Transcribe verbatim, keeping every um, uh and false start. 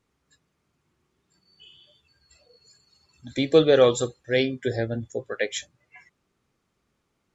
The people were also praying to heaven for protection.